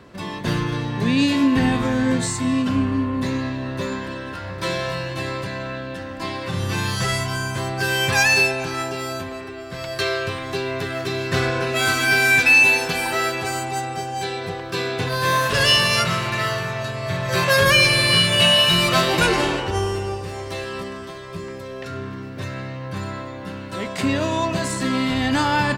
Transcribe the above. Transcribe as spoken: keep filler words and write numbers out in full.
we've never seen. Killed us in our